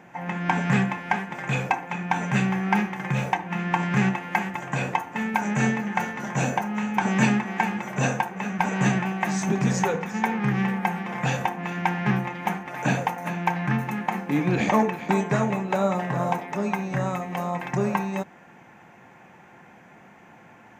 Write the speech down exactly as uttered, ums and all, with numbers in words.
الحب دولة نقية نقية